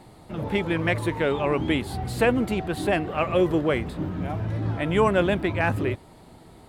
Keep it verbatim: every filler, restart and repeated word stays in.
People in Mexico are obese. seventy percent are overweight. Yeah. And you're an Olympic athlete.